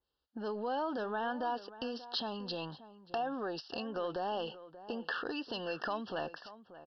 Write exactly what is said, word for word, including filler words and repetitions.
The world around us is changing every single day, increasingly complex.